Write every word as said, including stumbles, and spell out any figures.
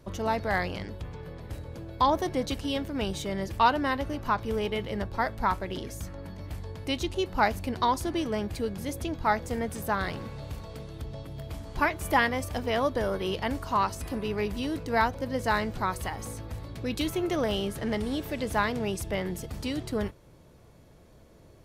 Librarian. All the DigiKey information is automatically populated in the part properties. DigiKey parts can also be linked to existing parts in a design. Part status, availability, and cost can be reviewed throughout the design process, reducing delays and the need for design respins due to an